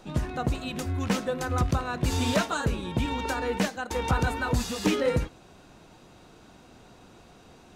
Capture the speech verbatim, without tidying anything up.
Tapi hidup kudu dengan lapang hati tiap hari. Di utara Jakarta panas na ujung bile.